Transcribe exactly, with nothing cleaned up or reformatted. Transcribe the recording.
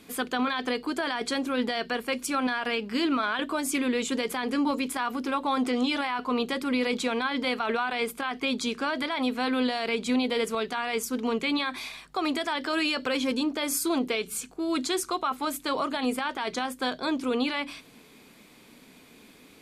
Săptămâna trecută, la Centrul de Perfecționare Gâlma al Consiliului Județean Dâmbovița a avut loc o întâlnire a Comitetului Regional de Evaluare Strategică de la nivelul Regiunii de Dezvoltare Sud-Muntenia, comitet al cărui președinte sunteți. Cu ce scop a fost organizată această întrunire?